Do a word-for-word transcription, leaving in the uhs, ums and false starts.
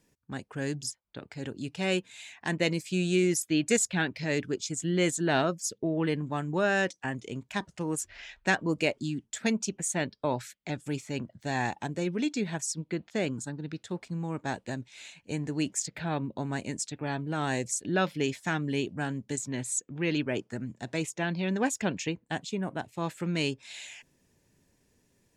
microbes dot co dot uk. And then if you use the discount code, which is Liz Loves, all in one word and in capitals, that will get you twenty percent off everything there. And they really do have some good things. I'm going to be talking more about them in the weeks to come on my Instagram lives. Lovely family run business. Really rate them. Are based down here in the West Country, actually not that far from me.